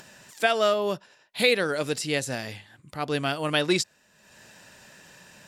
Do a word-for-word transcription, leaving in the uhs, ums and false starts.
fellow hater of the T S A. Probably my one of my least